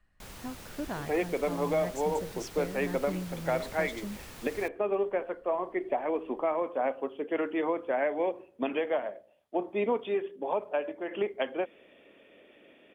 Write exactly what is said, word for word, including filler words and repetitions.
सही कदम होगा वो, उस पर सही कदम सरकार उठाएगी। लेकिन इतना जरूर कह सकता हूँ कि चाहे वो सूखा हो, चाहे फूड सिक्योरिटी हो, चाहे वो मनरेगा है, वो तीनों चीज बहुत एडिक्वेटली एड्रेस